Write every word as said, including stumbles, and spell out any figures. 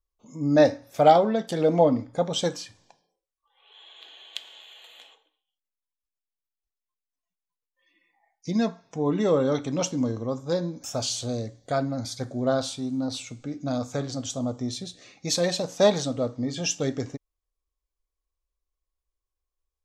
με φράουλα και λεμόνι, κάπως έτσι. Είναι πολύ ωραίο και νόστιμο υγρό, δεν θα σε κάνει να σε κουράσει, να, σου πει, να θέλεις να το σταματήσεις, ίσα ίσα θέλεις να το ατμίσεις, το υπενθυμίσεις.